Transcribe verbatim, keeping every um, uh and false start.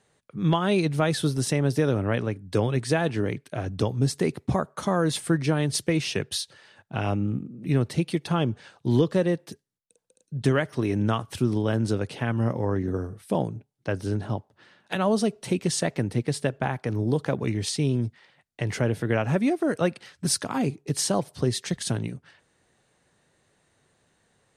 my advice was the same as the other one, right? Like, don't exaggerate. Uh, don't mistake parked cars for giant spaceships. Um, you know, take your time. Look at it directly and not through the lens of a camera or your phone. That doesn't help. And always like take a second, take a step back and look at what you're seeing and try to figure it out. Have you ever, like, the sky itself plays tricks on you.